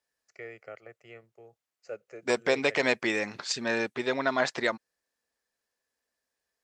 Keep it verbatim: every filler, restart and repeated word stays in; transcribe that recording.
Es que dedicarle tiempo. O sea, te, Depende de qué me piden. Si me piden una maestría